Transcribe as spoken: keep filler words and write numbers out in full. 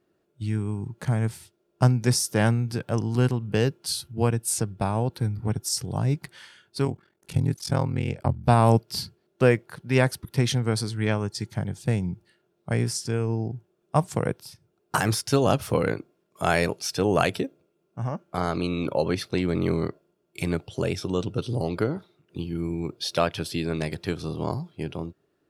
you kind of understand a little bit what it's about and what it's like. So can you tell me about like the expectation versus reality kind of thing? Are you still up for it? I'm still up for it. I still like it. Uh-huh. I mean, obviously, when you're in a place a little bit longer, you start to see the negatives as well. You don't